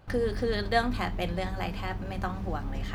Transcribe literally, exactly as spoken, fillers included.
คือคือเรื่องแพทเป็นเรื่องอะไรแทบไม่ต้องห่วงเลยค่ะ